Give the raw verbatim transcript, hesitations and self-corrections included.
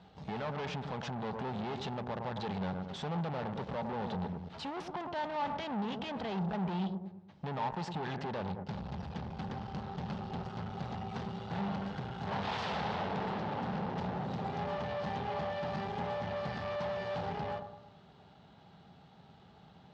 Inauguration function work లో ఏ చిన్న పొరపాటు జరిగినా సునంద మేడంతో ప్రాబ్లం అవుతుంది. చూసుకుంటాను అంటే నీకేంట్రా ఇబ్బంది? నేను ఆఫీస్కి వెళ్ళి తీరాలి.